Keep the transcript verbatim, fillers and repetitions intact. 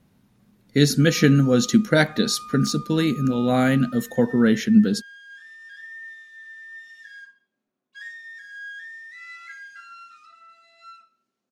His mission was to practice principally in the line of corporation business.